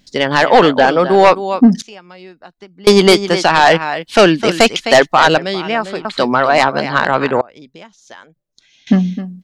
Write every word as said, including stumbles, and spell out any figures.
i den här åldern, och då, då ser man ju att det blir lite så här följdeffekter på alla möjliga sjukdomar, och även här har vi då I B S. Mm.